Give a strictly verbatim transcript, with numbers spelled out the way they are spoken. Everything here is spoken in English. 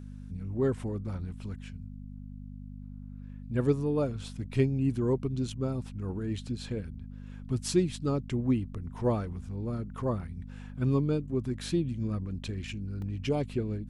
and wherefore thine affliction? Nevertheless the king neither opened his mouth nor raised his head, but ceased not to weep and cry with a loud crying, and lament with exceeding lamentation, and ejaculate